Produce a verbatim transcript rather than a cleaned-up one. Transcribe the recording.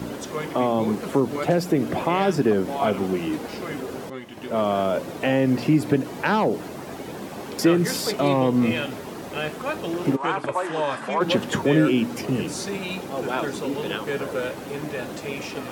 um, for testing positive, I believe. Uh, and he's been out since um, March of twenty eighteen. Oh, wow. There's a little bit of an indentation.